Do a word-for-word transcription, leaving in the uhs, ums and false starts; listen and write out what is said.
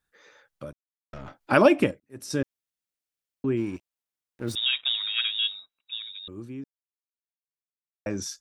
But uh, I like it. It's a really there's movies as